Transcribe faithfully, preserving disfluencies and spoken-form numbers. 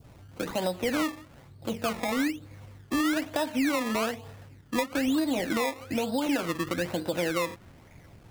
Déjalo querer, que estás ahí y estás viendo lo que viene, lo, lo bueno que te tenés a tu alrededor.